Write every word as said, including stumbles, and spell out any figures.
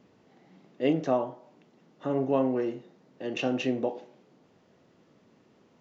Eng Tow Han Guangwei and Chan Chin Bock